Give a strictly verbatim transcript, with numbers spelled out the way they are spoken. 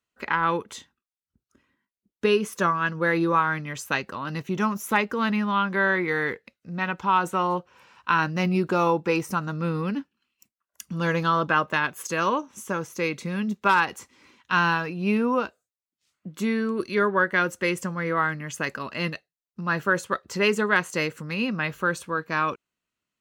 out based on where you are in your cycle. And if you don't cycle any longer, you're menopausal, um, then you go based on the moon. I'm learning all about that still, so stay tuned. But uh, you do your workouts based on where you are in your cycle. And my first, today's a rest day for me. My first workout